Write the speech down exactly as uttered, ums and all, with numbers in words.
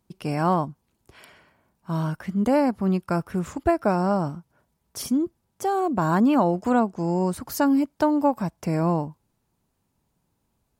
드릴게요. 아, 근데 보니까 그 후배가 진짜 많이 억울하고 속상했던 것 같아요.